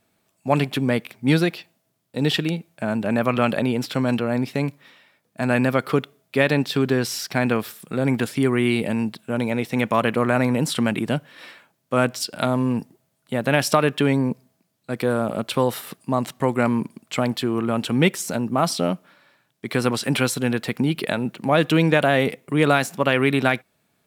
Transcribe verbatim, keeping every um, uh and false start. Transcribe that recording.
wanting to make music initially, and I never learned any instrument or anything, and I never could get into this kind of learning the theory and learning anything about it or learning an instrument either. But um, yeah, then I started doing like a twelve-month program trying to learn to mix and master because I was interested in the technique. And while doing that, I realized what I really liked